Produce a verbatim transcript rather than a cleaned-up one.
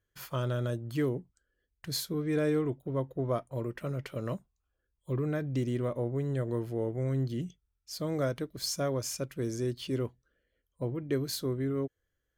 Faanana jjo tusuubirayo lukubakuba olutonotono olunaddirirwa obunnyogovu obungi so ng'ate ku ssaawa ssatu ez'ekiro obudde busuubirwa